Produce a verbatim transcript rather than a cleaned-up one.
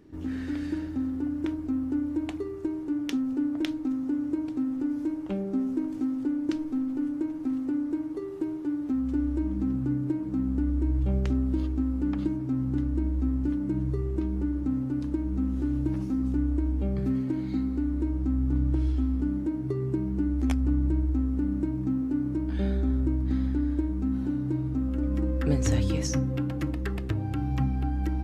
Mensajes.